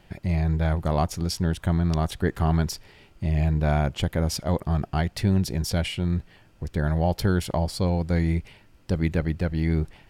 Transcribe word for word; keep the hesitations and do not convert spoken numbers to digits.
And uh, we've got lots of listeners coming and lots of great comments. And uh, check us out on iTunes, In Session with Darren Walters. Also, the w w w